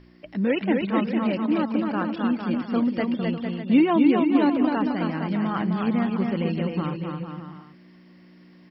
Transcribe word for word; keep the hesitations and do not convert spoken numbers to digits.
အမေရိကန်ပြည်ထောင်စုရဲ့ကုလသမဂ္ဂခရီးစဉ်အဆုံးသတ်ပြီးနယူးယောက်မြို့ကုလသမဂ္ဂဆိုင်ရာမြန်မာအမြဲတမ်းကိုယ်စားလှယ်ရုံးမှာ